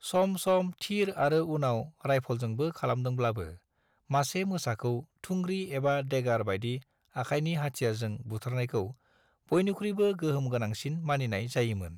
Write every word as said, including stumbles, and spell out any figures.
सम सम थिर आरो उनाव राइफलजोंबो खालामदोंब्लाबो, मासे मोसाखौ थुंग्रि एबा देगार बायदि आखाइनि हाथियारजों बुथारनायखौ बयनिख्रुइबो गोहोम गोनांसिन मानिनाय जायोमोन।